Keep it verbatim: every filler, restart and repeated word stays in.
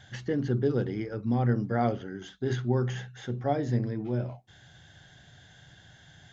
extensibility of modern browsers, this works surprisingly well.